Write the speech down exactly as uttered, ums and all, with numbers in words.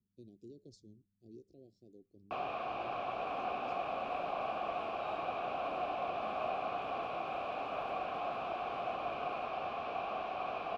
En aquella ocasión había trabajado con...